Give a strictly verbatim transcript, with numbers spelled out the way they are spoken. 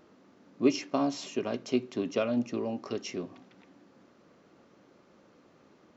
Which Bus should I Take to Jalan Jurong Kechil